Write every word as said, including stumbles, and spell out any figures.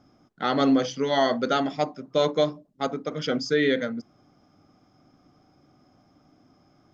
عمل مشروع بتاع محطة طاقة محطة طاقة شمسية كان